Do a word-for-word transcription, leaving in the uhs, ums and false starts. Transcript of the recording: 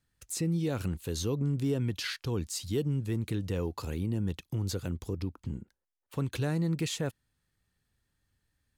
zehn Jahren versorgen wir mit Stolz jeden Winkel der Ukraine mit unseren Produkten. Von kleinen Geschäften